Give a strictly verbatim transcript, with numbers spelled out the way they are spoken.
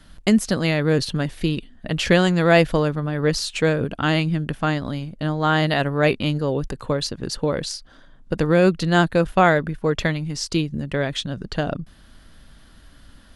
Instantly I rose to my feet, and trailing the rifle over my wrist strode, eyeing him defiantly, in a line at a right angle with the course of his horse. But the rogue did not go far before turning his steed in the direction of the tub.